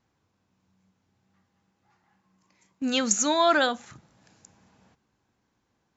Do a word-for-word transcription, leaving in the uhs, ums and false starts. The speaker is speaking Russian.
невзоров